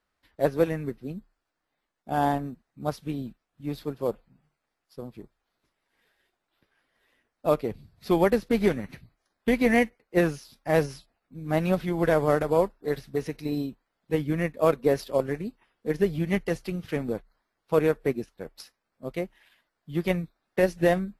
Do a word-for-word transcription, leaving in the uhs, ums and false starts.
as well in between, and must be useful for some of you. Okay, so what is Pig Unit? Pig Unit is, as many of you would have heard about, it's basically the unit, or guessed already, it's the unit testing framework for your Pig scripts. Okay, you can test them